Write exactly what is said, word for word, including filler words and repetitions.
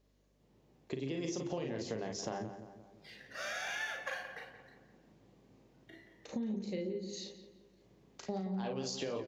Could you give me some pointers for next time? Pointers? Um, I was joking.